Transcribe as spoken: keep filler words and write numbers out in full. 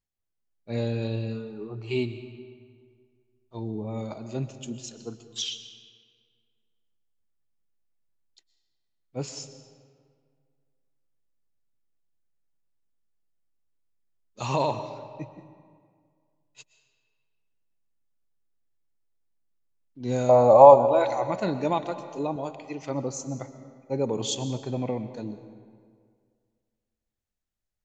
آه وجهين، او ادفانتج وديس ادفانتج. بس اه يا اه لا، عامة الجامعة بتاعتي بتطلع مواد كتير، فانا بس انا محتاج ابقى ارصهم لك كده مرة ونتكلم.